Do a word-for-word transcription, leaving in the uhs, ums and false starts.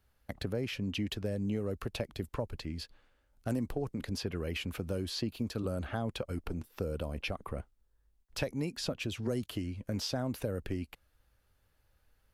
activation due to their neuroprotective properties, an important consideration for those seeking to learn how to open third eye chakra. Techniques such as Reiki and sound therapy